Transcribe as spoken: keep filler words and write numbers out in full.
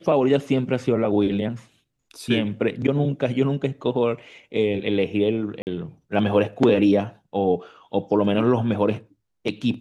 favorita siempre ha sido la Williams. Sí, Siempre. Yo nunca, yo nunca escojo el- elegir el- el- la mejor escudería o, o por lo menos los mejores equipos